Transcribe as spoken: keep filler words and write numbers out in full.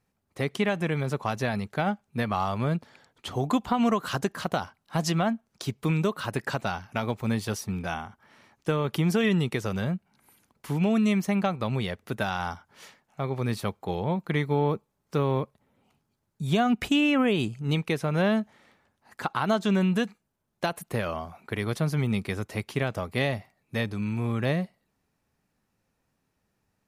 데키라 들으면서 과제하니까 내 마음은 조급함으로 가득하다. 하지만 기쁨도 가득하다라고 보내주셨습니다. 또 김소윤님께서는 부모님 생각 너무 예쁘다 라고 보내주셨고, 그리고 또 이영피리님께서는 안아주는 듯 따뜻해요. 그리고 천수민님께서 데키라 덕에 내 눈물에